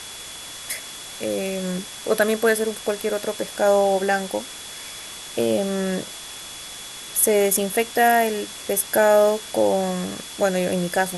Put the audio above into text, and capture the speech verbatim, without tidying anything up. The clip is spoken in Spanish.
em, o también puede ser cualquier otro pescado blanco. Em, Se desinfecta el pescado con, bueno, yo- en mi caso,